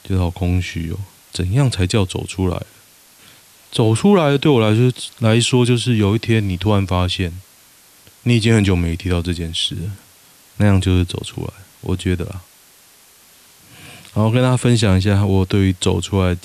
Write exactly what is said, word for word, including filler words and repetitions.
觉得好空虚哦。怎样才叫走出来？走出来对我来说来说，就是有一天你突然发现，你已经很久没提到这件事了，那样就是走出来。我觉得啦。好，跟大家分享一下我对于走出来